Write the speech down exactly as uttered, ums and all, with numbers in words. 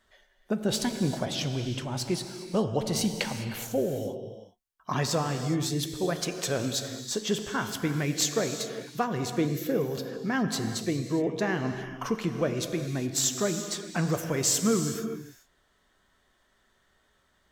The, the second question we need to ask is, well, what is he coming for? Isaiah uses poetic terms such as paths being made straight, valleys being filled, mountains being brought down, crooked ways being made straight, and rough ways smooth.